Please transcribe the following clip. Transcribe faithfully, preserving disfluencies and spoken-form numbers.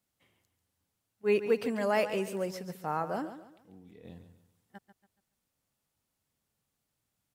We, we can relate easily to the Father. Oh, yeah.